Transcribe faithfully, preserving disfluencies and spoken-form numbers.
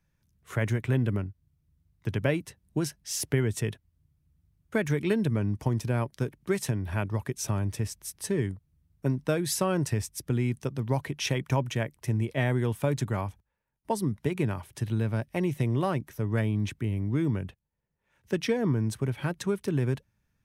Frederick Lindemann. The debate was spirited. Frederick Lindemann pointed out that Britain had rocket scientists too, and those scientists believed that the rocket-shaped object in the aerial photograph wasn't big enough to deliver anything like the range being rumoured. The Germans would have had to have delivered